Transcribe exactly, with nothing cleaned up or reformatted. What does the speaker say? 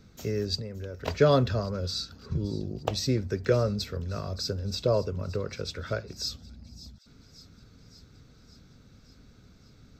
is named after John Thomas, who received the guns from Knox and installed them on Dorchester Heights.